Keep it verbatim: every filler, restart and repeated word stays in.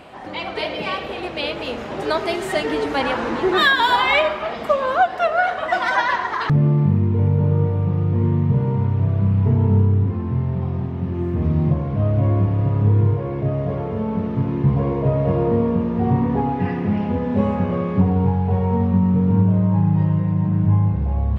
É que ele é aquele meme. Tu não tem sangue de Maria Bonita? Ai, conta!